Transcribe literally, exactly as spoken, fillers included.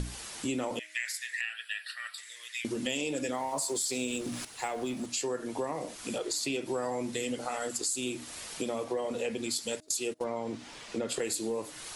you know, invested in having that continuity remain, and then also seeing how we've matured and grown. You know, to see a grown Damon Hines, to see, you know, a grown Ebony Smith, to see a grown, you know, Tracy Wolf.